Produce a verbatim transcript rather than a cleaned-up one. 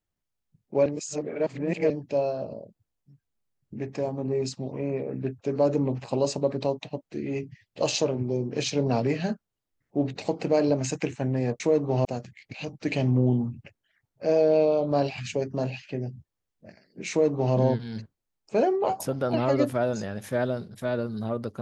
ولا لسه بقرا في النهاية انت بتعمل ايه اسمه ايه بت... بعد ما بتخلصها بقى بتقعد تحط ايه، تقشر ال- القشر من عليها، وبتحط بقى اللمسات الفنية شوية بهارات بتاعتك، تحط كمون، آه ملح، شوية ملح كده، شوية بهارات، امم. فاهم؟ تصدق النهارده حاجات. فعلا، يعني فعلا فعلا النهارده